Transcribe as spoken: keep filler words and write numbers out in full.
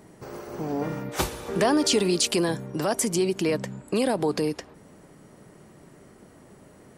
О. Дана Червичкина, двадцать девять лет, не работает.